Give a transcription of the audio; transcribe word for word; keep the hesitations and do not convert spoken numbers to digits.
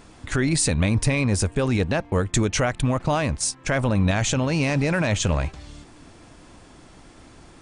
increase and maintain his affiliate network to attract more clients, traveling nationally and internationally.